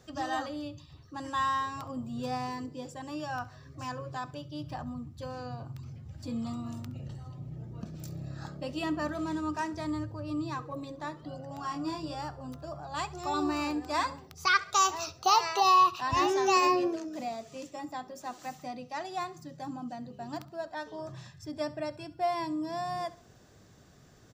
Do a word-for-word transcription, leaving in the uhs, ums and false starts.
Balali menang undian biasanya ya melu tapi ki gak muncul jeneng. Bagi yang baru menemukan channelku ini, aku minta dukungannya ya untuk like, komen, dan subscribe. Karena subscribe itu gratis dan satu subscribe dari kalian sudah membantu banget buat aku, sudah berarti banget.